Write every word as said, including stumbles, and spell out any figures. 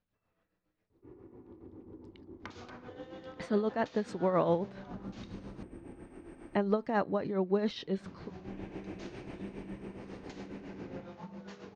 So look at this world and look at what your wish is.